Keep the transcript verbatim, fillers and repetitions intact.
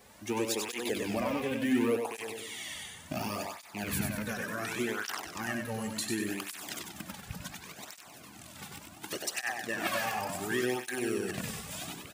enjoy this weekend. And what I'm going to do real quick, uh, matter of fact, I got it right here. I am going to attack that valve real good.